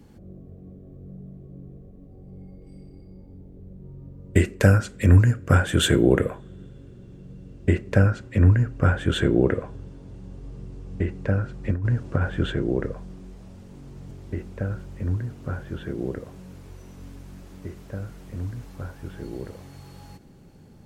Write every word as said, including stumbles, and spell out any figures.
Estás en un espacio seguro. Estás en un espacio seguro. Estás en un espacio seguro. Estás en un espacio seguro. Estás en un espacio seguro.